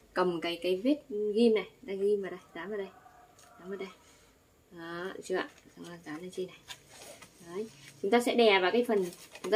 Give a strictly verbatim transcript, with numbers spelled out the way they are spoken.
cầm cái cái vết ghim này, đây ghim vào đây, dán vào đây, dán vào đây, đó, được chưa ạ? Xong là dán lên trên này. Đấy, chúng ta sẽ đè vào cái phần